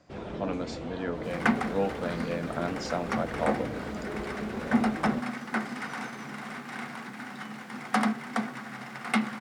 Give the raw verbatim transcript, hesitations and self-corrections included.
Eponymous video game, role-playing game, and soundtrack album.